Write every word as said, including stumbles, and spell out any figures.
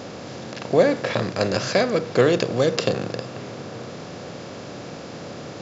Welcome and have a great weekend.